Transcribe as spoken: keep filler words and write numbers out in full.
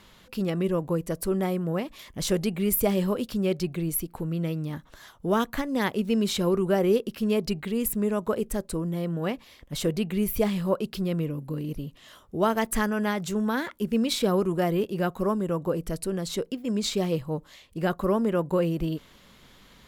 kinya mirongo itatu na imwe nacio degrees cia heho ikinye degrees ikumi na inya. Wakana ithimi cia urugari ikinye degrees mirongo itatu na imwe nacio degrees cia heho ikinye mirongo iri. Wagatano na juma ithimi cia urugari igakorwo mirongo itatu nacio ithimi cia heho igakorwo mirongo iri.